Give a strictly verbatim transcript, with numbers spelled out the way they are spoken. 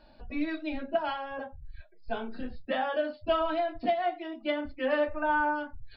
Syv nyheter. Som Christer, det står helt enkelt ganske klar.